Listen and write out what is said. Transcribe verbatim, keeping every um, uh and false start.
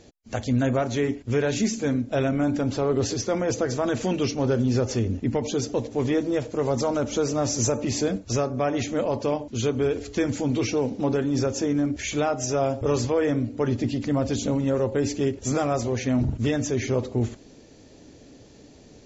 Takim najbardziej wyrazistym elementem całego systemu jest tak zwany fundusz modernizacyjny. I poprzez odpowiednie wprowadzone przez nas zapisy zadbaliśmy o to, żeby w tym funduszu modernizacyjnym w ślad za rozwojem polityki klimatycznej Unii Europejskiej znalazło się więcej środków